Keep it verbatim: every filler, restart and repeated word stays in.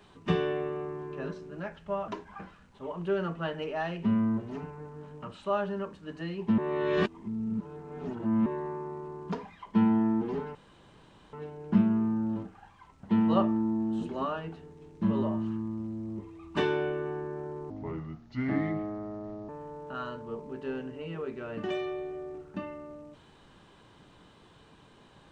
Okay, this is the next part. So what I'm doing, I'm playing the A, I'm sliding up to the D, pluck, slide, pull off. Play the D, and what we're doing here, we're going